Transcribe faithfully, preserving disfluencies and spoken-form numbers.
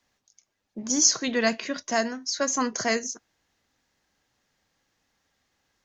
dix rue de la Curtane, soixante-treize,